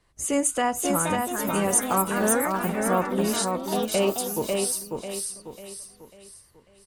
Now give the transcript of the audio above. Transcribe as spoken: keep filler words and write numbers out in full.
Since that time, Since that time he has authored and published eight books.